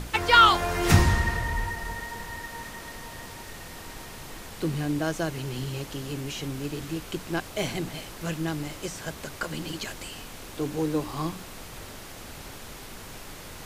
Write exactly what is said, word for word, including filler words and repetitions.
तुम्हें अंदाजा भी नहीं है कि ये मिशन मेरे लिए कितना अहम है, वरना मैं इस हद तक कभी नहीं जाती। तो बोलो हाँ